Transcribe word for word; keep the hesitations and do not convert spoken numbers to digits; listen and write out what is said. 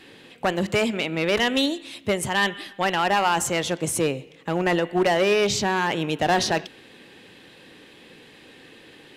Cuando ustedes me, me ven a mí, pensarán, bueno, ahora va a hacer, yo qué sé, alguna locura de ella, imitará a Shakira.